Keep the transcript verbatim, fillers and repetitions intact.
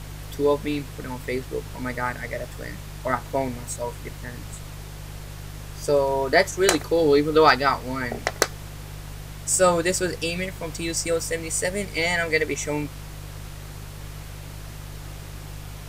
two of me, put it on Facebook. Oh my god, I got a twin. Or I cloned myself, it depends. So that's really cool, even though I got one. So this was Eamon from T U C O seventy-seven, and I'm gonna be showing